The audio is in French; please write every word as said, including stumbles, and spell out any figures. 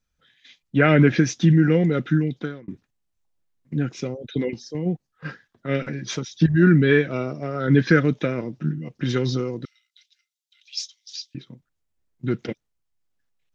Il y a un effet stimulant, mais à plus long terme. C'est-à-dire que ça entre dans le sang, euh, et ça stimule, mais à, à un effet retard, à, plus- à plusieurs heures de distance, disons, de temps.